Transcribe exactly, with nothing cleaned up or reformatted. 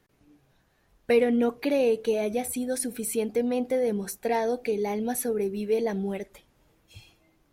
Pero no cree que haya sido suficientemente demostrado que el alma sobrevive la muerte.